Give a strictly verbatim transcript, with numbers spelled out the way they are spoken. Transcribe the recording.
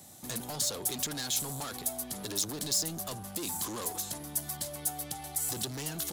and also international market that is witnessing a big growth. The demand for